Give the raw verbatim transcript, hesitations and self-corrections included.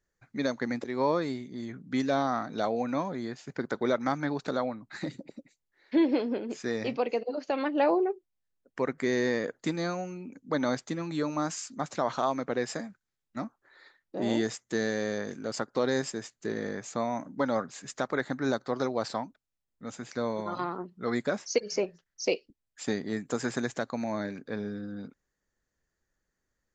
Mira, aunque me intrigó y, y vi la, la uno y es espectacular. Más me gusta la uno. ¿Y Sí, por qué te gusta más la uno? porque tiene un, bueno, es, tiene un guión más, más trabajado, me parece, ¿no? Y este, los actores este, son, bueno, está por ejemplo el actor del Guasón, no sé si lo, Ah, lo ubicas. sí, sí, sí. Sí, y entonces él está como el, el